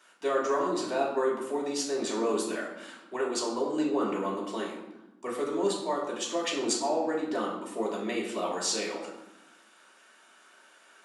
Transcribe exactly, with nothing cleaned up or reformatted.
There are drawings of Avebury before these things arose there, when it was a lonely wonder on the plain, but for the most part the destruction was already done before the Mayflower sailed.